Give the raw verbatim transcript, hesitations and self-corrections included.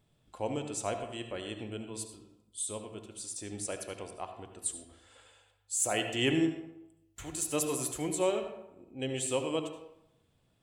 kommen das Hyper-V bei jedem Windows-Server-Betriebssystem seit zweitausendacht mit dazu. Seitdem tut es das, was es tun soll, nämlich Server wird